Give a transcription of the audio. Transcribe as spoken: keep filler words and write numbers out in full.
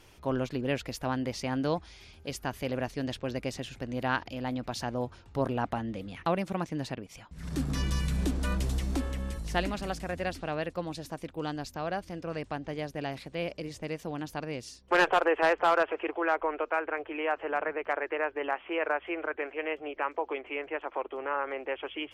con los libreros que estaban deseando esta celebración después de que se suspendiera el año pasado por la pandemia. Ahora información de servicio. Salimos a las carreteras para ver cómo se está circulando hasta ahora. Centro de pantallas de la E G T, Eris Cerezo, buenas tardes. Buenas tardes. A esta hora se circula con total tranquilidad en la red de carreteras de la Sierra, sin retenciones ni tampoco incidencias, afortunadamente. Eso sí,